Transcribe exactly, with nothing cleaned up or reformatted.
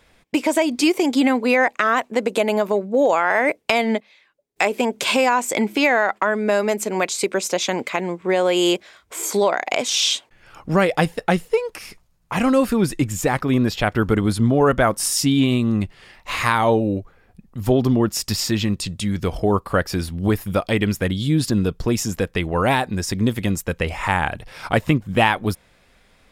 Because I do think, you know, we're at the beginning of a war, and I think chaos and fear are moments in which superstition can really flourish. Right. I th- I think, I don't know if it was exactly in this chapter, but it was more about seeing how Voldemort's decision to do the Horcruxes with the items that he used and the places that they were at and the significance that they had. I think that was